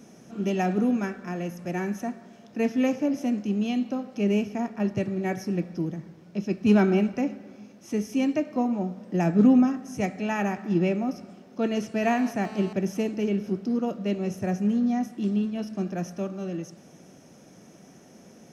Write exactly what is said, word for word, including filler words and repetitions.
De la bruma a la esperanza, refleja el sentimiento que deja al terminar su lectura. Efectivamente, se siente como la bruma se aclara y vemos con esperanza el presente y el futuro de nuestras niñas y niños con trastorno del espectro.